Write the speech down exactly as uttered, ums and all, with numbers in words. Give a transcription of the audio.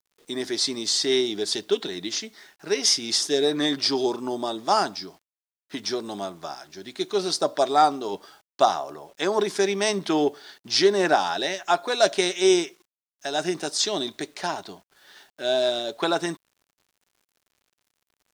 in Efesini sei, versetto tredici, resistere nel giorno malvagio. Il giorno malvagio. Di che cosa sta parlando Paolo? È un riferimento generale a quella che è la tentazione, il peccato, eh, quella tentazione